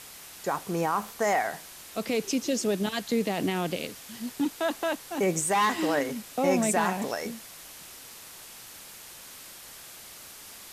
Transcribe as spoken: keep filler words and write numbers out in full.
Drop me off there. Okay, teachers would not do that nowadays. Exactly. Oh exactly. My gosh.